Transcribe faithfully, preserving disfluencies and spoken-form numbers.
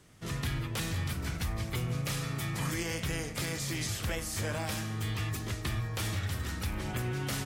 Quiete che si spesserà.